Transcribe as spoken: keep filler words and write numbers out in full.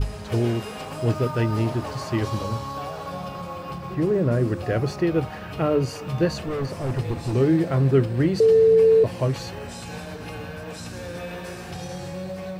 told was that they needed to save money. Julie and I were devastated, as this was out of the blue, and the reason the house